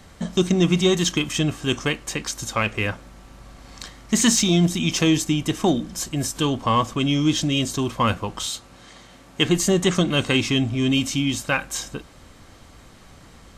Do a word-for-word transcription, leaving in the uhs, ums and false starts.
Look in the video description for the correct text to type here. This assumes that you chose the default install path when you originally installed Firefox. If it's in a different location, you will need to use that